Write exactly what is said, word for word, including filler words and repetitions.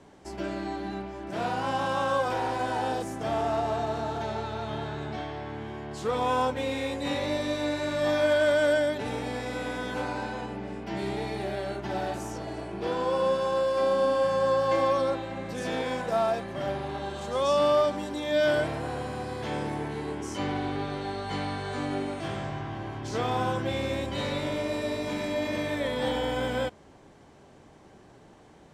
Draw me near, near, near, blessed Lord, to thy presence. Draw me near, draw me near.